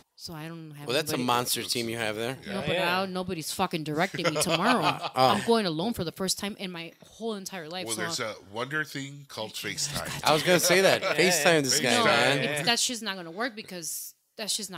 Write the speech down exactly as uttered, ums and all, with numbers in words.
So I don't have. Well, that's a monster team you have there. Yeah, no, but yeah. now nobody's fucking directing me tomorrow. oh. I'm going alone for the first time in my whole entire life. Well, so there's a wonder thing called FaceTime. I was gonna say that FaceTime this guy, man. It's, that shit's not gonna work because that's just not.